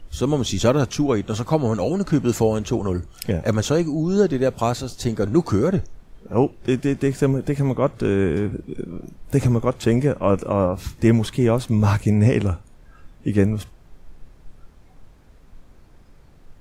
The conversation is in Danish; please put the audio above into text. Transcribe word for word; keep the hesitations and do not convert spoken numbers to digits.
så må man sige, så er der tur i den, og så kommer man ovenikøbet foran to nul. Ja. Er man så ikke ude af det der pres og tænker, nu kører det? Jo, det, det, det, det, kan man godt, øh, det kan man godt tænke, og, og det er måske også marginaler igen.